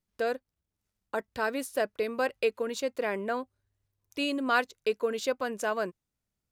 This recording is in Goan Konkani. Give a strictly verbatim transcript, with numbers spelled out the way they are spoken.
तर, अठ्ठावीस सप्टेंबर एकुणशें त्र्याण्णव, तीन मार्च एकुणशें पंचावन